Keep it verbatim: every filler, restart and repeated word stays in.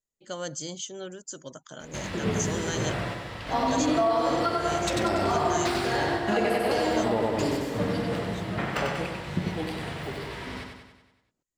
イカは人種のるつぼだからね。なんかそんなに私の方がよくないし、わかんないけど、あれだ、これだ、